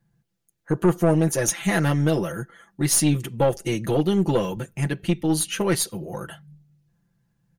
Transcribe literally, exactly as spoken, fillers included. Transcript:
Her performance as Hannah Miller received both a Golden Globe and a People's Choice Award.